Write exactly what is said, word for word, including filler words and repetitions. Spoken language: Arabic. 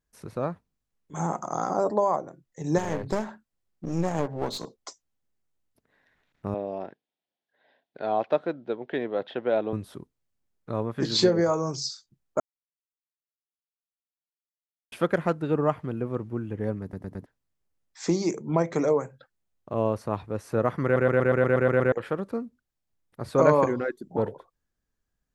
صح. ما الله اعلم اللاعب ماشي. ده لاعب وسط. اه، اعتقد ممكن يبقى تشابي الونسو. اه مفيش تشابي غيره. الونسو. مش فاكر حد غيره راح من ليفربول لريال مدريد. في مايكل اوين. اه صح، بس راح من ريال مباشرة. بس هو لعب في اه اليونايتد برضه.